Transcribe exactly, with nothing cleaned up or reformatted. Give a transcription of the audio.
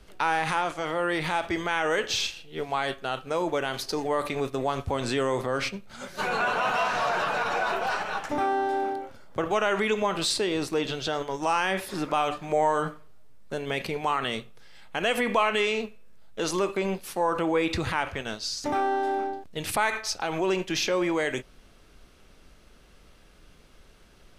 I have a very happy marriage. You might not know, but I'm still working with the one point oh version. But what I really want to say is, ladies and gentlemen, life is about more than making money. And everybody is looking for the way to happiness. In fact, I'm willing to show you where the